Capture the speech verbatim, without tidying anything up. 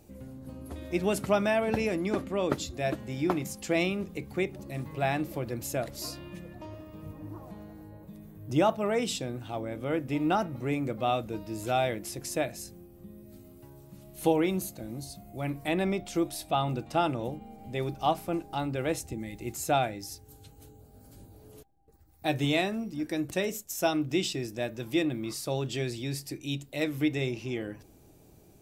It was primarily a new approach that the units trained, equipped, and planned for themselves. The operation, however, did not bring about the desired success. For instance, when enemy troops found a tunnel, they would often underestimate its size. At the end, you can taste some dishes that the Vietnamese soldiers used to eat every day here.